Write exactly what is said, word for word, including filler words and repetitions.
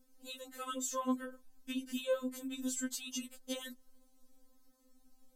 Even coming stronger, B P O can be the strategic and